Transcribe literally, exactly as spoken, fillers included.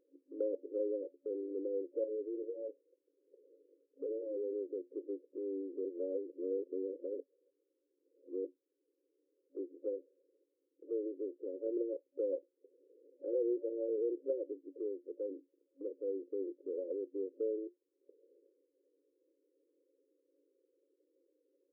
map is right out from the main side of the house. But I don't know if they could be screws and lights and everything like that. But this is a pretty good stuff. I'm not that. I don't even know what it's not just because I think not very things that I would be a thing.